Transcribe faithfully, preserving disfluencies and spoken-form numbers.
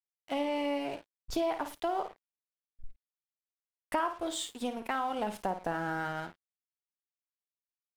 Ε, και αυτό κάπως γενικά όλα αυτά τα